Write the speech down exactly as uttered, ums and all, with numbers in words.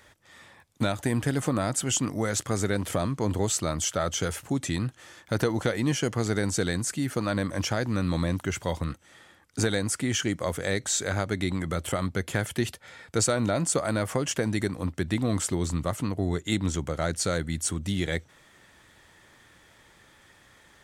Nach dem Telefonat zwischen U S-Präsident Trump und Russlands Staatschef Putin hat der ukrainische Präsident Selenskyj von einem entscheidenden Moment gesprochen. Selenskyj schrieb auf X, er habe gegenüber Trump bekräftigt, dass sein Land zu einer vollständigen und bedingungslosen Waffenruhe ebenso bereit sei wie zu direkt